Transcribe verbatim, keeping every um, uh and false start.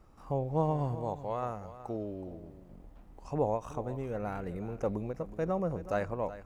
เขาก็บอกว่ากูเขาบอกว่าเขาไม่มีเวลาอะไรอย่างเงี้ยมึงแต่มึงไม่ต้องไม่ต้องไปสนใจเขาหรอก